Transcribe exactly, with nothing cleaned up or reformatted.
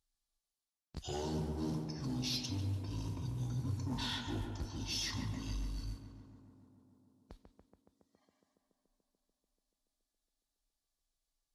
I met yesterday in a little shop yesterday.